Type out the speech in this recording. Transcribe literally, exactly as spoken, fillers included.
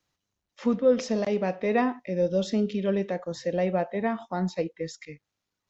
Futbol zelai batera edo edozein kiroletako zelai batera joan zaitezke.